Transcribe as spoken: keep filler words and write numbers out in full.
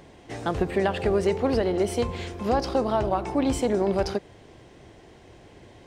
Un peu plus large que vos épaules, vous allez laisser votre bras droit coulisser le long de votre